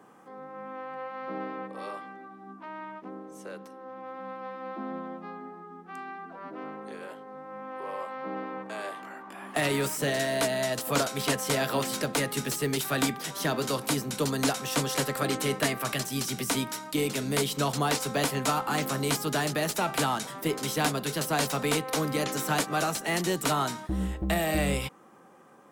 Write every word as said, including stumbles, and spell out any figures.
Set. Ey, yo, sad, fordert mich jetzt hier heraus. Ich glaub, der Typ ist in mich verliebt. Ich habe doch diesen dummen Lappen schon mit schlechter Qualität einfach ganz easy besiegt. Gegen mich nochmal zu betteln war einfach nicht so dein bester Plan. Fick mich einmal durch das Alphabet und jetzt ist halt mal das Ende dran. Ey.